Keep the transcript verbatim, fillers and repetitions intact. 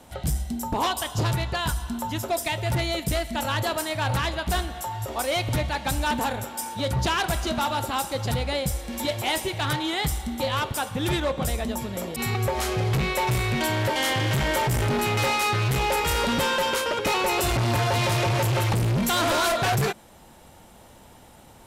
बहुत अच्छा बेटा जिसको कहते थे ये इस देश का राजा बनेगा, राजरत्न, और एक बेटा गंगाधर। ये चार बच्चे बाबा साहब के चले गए। ये ऐसी कहानी है कि आपका दिल भी रो पड़ेगा जब सुनेंगे।